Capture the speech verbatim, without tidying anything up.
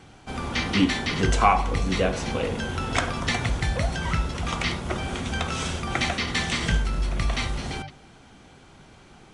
the, the top of the dex plate.